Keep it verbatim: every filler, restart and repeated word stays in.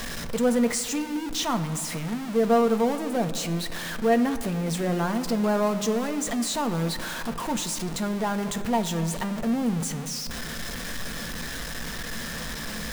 It was an extremely charming sphere, the abode of all the virtues, where nothing is realized and where all joys and sorrows are cautiously toned down into pleasures and annoyances.